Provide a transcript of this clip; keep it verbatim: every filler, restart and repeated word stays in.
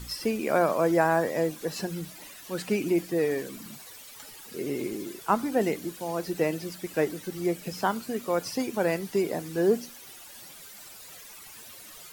se, og, og jeg er sådan måske lidt øh, øh, ambivalent i forhold til dannelsesbegrebet, fordi jeg kan samtidig godt se, hvordan det er med